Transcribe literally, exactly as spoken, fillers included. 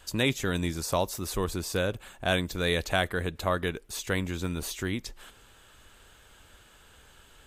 nature in these assaults, the sources said, adding to the attacker had targeted strangers in the street.